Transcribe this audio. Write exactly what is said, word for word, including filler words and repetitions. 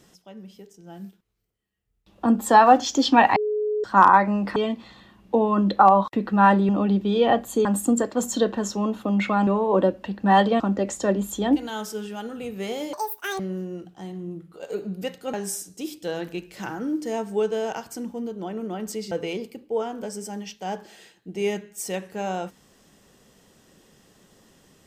Es freut mich, hier zu sein. Und zwar wollte ich dich mal fragen und auch Pygmalion und Olivier erzählen. Kannst du uns etwas zu der Person von Joanot oder Pygmalion kontextualisieren? Genau, so Joan Olivier ist ein, ein, wird als Dichter gekannt. Er wurde achtzehnhundertneunundneunzig in Ardèche geboren. Das ist eine Stadt, die circa